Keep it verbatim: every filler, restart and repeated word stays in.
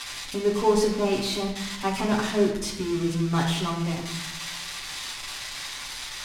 In the course of nature, I cannot hope to be with you much longer.